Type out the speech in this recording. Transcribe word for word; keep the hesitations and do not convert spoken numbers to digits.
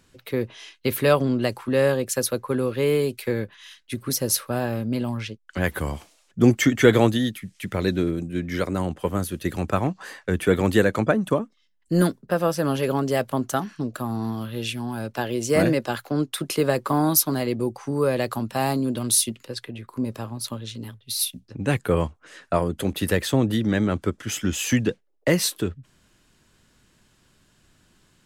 que les fleurs ont de la couleur et que ça soit coloré et que du coup ça soit mélangé. D'accord. Donc tu, tu as grandi, tu, tu parlais de, de, du jardin en province de tes grands-parents. Euh, tu as grandi à la campagne, toi ? Non, pas forcément. J'ai grandi à Pantin, donc en région euh, parisienne. Ouais. Mais par contre, toutes les vacances, on allait beaucoup à la campagne ou dans le sud, parce que du coup, mes parents sont originaires du sud. D'accord. Alors, ton petit accent dit même un peu plus le sud-est.